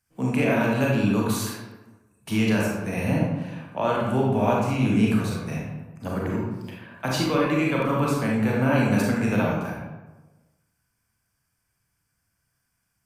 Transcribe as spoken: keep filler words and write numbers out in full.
उनके अलग-अलग लुक्स किए जा सकते हैं और वो बहुत ही यूनिक हो सकते हैं। नंबर टू, अच्छी क्वालिटी के कपड़ों पर स्पेंड करना इन्वेस्टमेंट की तरह होता है।